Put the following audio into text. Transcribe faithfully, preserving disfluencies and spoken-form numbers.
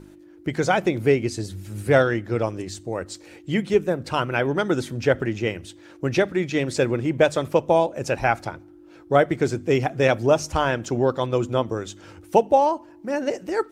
because I think Vegas is very good on these sports. You give them time, and I remember this from Jeopardy James. When Jeopardy James said when he bets on football, it's at halftime, right? Because they, ha- they have less time to work on those numbers. Football, man, they, they're